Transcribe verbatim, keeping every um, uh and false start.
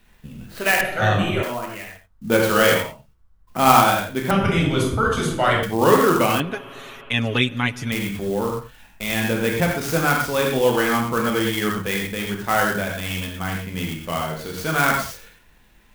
So that's their um, deal on you. That's right. Uh, the company was purchased by Broderbund in late nineteen eighty-four, and uh, they kept the Synapse label around for another year, but they, they retired that name in nineteen eighty-five. So Synapse